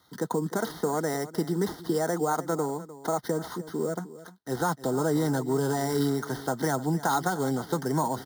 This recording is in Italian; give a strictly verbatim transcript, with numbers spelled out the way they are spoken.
con persone che di mestiere guardano proprio al futuro. Esatto, allora io inaugurerei questa prima puntata con il nostro primo ospite.